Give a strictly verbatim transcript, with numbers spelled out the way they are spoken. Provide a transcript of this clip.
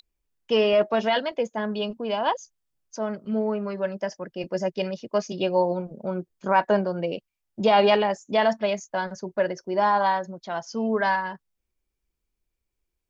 que pues realmente están bien cuidadas, son muy, muy bonitas porque pues aquí en México sí llegó un, un rato en donde ya había las, ya las playas estaban súper descuidadas, mucha basura.